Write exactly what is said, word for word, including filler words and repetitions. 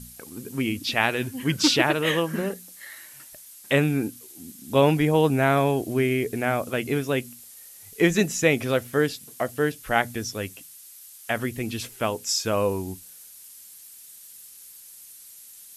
we chatted. We chatted a little bit, and lo and behold, now we now like it was like it was insane because our first our first practice, like everything just felt so